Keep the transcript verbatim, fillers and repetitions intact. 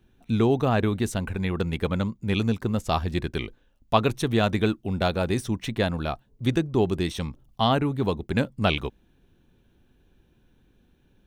ലോകാരോഗ്യ സംഘടനയുടെ നിഗമനം നിലനിൽക്കുന്ന സാഹചര്യത്തിൽ പകർച്ചവ്യാധികൾ ഉണ്ടാകാതെ സൂക്ഷിക്കാനുള്ള വിദഗ്ധോപദേശം ആരോഗ്യവകുപ്പിന് നൽകും